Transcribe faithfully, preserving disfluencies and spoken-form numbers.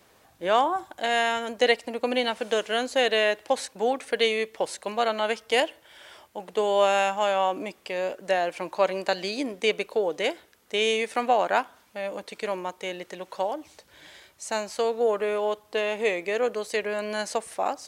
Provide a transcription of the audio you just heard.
Ja, eh, direkt när du kommer innanför dörren så är det ett påskbord, för det är ju påsk om bara några veckor. Och då eh, har jag mycket där från Karin Dahlin, D B K D. Det är ju från Vara eh, och jag tycker om att det är lite lokalt. Sen så går du åt eh, höger och då ser du en soffa